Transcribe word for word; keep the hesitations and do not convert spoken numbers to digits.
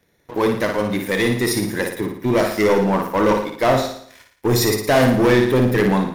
cuenta con diferentes infraestructuras geomorfológicas, pues está envuelto entre montañas